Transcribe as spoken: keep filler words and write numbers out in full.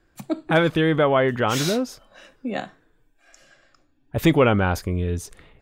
I have a theory about why you're drawn to those. Yeah. I think what I'm asking is,